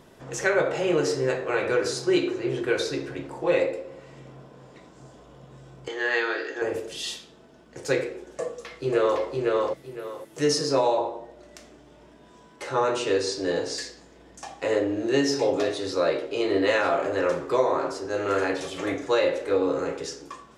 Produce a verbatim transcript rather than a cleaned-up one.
It's kind of a pain listening to that when I go to sleep, because I usually go to sleep pretty quick. And I, and I just, it's like, you know, you know, you know, this is all consciousness, and this whole bitch is like in and out, and then I'm gone. So then I just replay it to go and like just